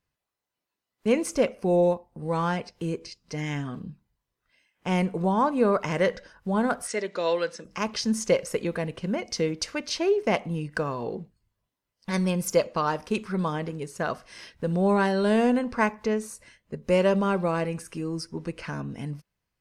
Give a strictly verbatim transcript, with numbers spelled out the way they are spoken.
Then step four, write it down. And while you're at it, why not set a goal and some action steps that you're going to commit to to achieve that new goal? And then step five, keep reminding yourself, the more I learn and practice, the better my writing skills will become. And